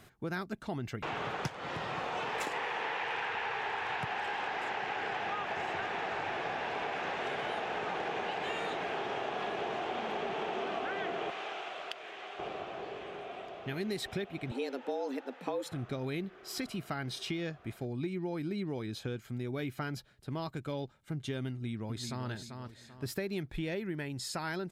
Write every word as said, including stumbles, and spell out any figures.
without the commentary. Now in this clip you can hear the ball hit the post and go in. City fans cheer before Leroy Leroy is heard from the away fans to mark a goal from German Leroy Sané. The stadium P A remains silent